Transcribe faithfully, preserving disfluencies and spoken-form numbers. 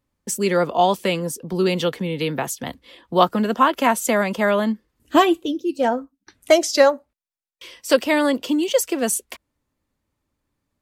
leader of all things Blue Angel Community Investment. Welcome to the podcast, Sarah and Carolyn. Hi, thank you, Jill. Thanks, Jill. So, Carolyn, can you just give us